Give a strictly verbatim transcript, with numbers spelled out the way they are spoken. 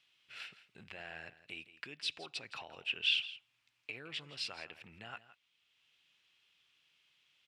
that a good sports psychologist errs on the side of not